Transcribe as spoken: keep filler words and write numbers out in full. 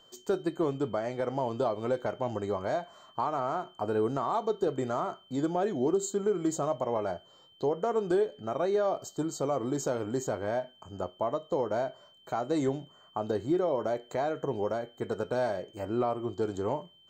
இஷ்டத்துக்கு வந்து பயங்கரமாக வந்து அவங்களே கற்பனை பண்ணிக்குவாங்க. ஆனால் அதில் ஒன்று ஆபத்து அப்படின்னா, இது மாதிரி ஒரு ஸ்டில் ரிலீஸ் ஆனால் பரவாயில்ல, தொடர்ந்து நிறையா ஸ்டில்ஸ் எல்லாம் ரிலீஸ் ஆக ரிலீஸ் ஆக அந்த படத்தோட கதையும் அந்த ஹீரோவோட கேரக்டரும் கூட கிட்டத்தட்ட எல்லாருக்கும் தெரிஞ்சிடும்.